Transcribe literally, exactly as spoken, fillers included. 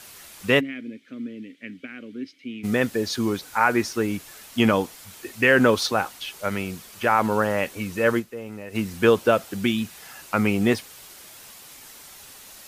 then having to come in and, and battle this team, Memphis, who is obviously, you know, they're no slouch. I mean, Ja Morant, he's everything that he's built up to be. I mean, this